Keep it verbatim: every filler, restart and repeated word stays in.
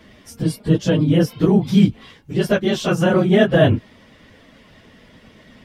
Styczeń jest drugi. dwudziesta pierwsza zero jeden.